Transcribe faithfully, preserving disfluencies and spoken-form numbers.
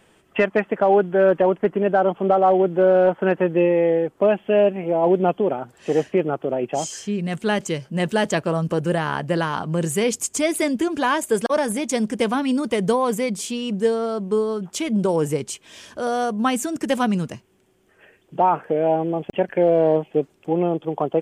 Cert este că aud, te aud pe tine, dar în fundal aud sunete de păsări, aud natura și respir natura aici. Și ne place, ne place acolo în pădurea de la Mărzești. Ce se întâmplă astăzi, la ora zece, în câteva minute, douăzeci și... De, ce douăzeci? Mai sunt câteva minute. Da, am să încerc să pun într-un context